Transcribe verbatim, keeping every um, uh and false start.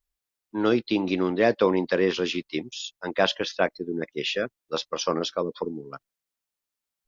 no hi tinguin un dret o un interès legítims, en cas que es tracti d'una queixa, les persones que la formulen.